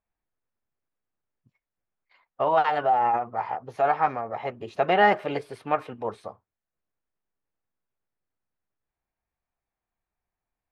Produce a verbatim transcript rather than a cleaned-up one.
هو انا ب- بح... بصراحة ما بحبش. طب ايه رأيك في الاستثمار في البورصة؟